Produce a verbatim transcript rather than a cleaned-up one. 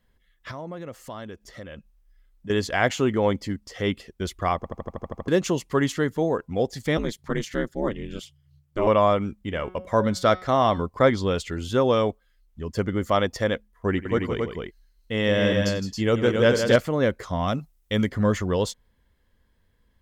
how am I going to find a tenant that is actually going to take this property? Residential is pretty straightforward. Multifamily is pretty straightforward. You just throw it on, you know, apartments dot com or Craigslist or Zillow. You'll typically find a tenant pretty quickly. Pretty quickly. And, and, you know, you know that's, that's definitely a con in the commercial real estate.